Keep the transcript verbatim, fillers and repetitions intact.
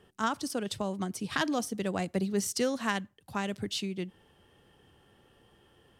after sort of twelve months, he had lost a bit of weight, but he was still had quite a protruded